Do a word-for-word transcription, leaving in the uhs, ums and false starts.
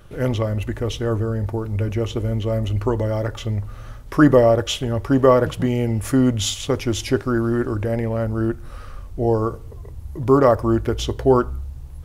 enzymes because they are very important, digestive enzymes and probiotics and prebiotics. You know, prebiotics being foods such as chicory root or dandelion root or burdock root that support